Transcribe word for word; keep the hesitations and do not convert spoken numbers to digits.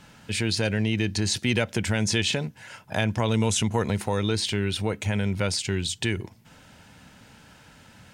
measures that are needed to speed up the transition? And probably most importantly for our listeners, what can investors do?